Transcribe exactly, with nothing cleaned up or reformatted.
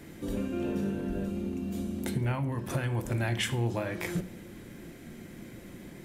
Okay, now we're playing with an actual, like,